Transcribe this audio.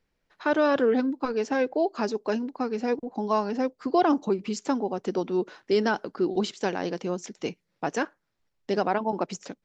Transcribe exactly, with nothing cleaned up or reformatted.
하루하루를 행복하게 살고 가족과 행복하게 살고 건강하게 살고 그거랑 거의 비슷한 것 같아. 너도 내 나 그 오십 살 나이가 되었을 때 맞아? 내가 말한 건가 비슷할?